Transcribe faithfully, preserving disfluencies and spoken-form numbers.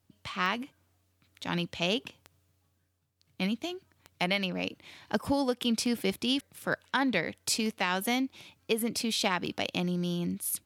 Pag? Johnny Peg? Anything? At any rate, a cool looking two fifty for under two thousand dollars isn't too shabby by any means.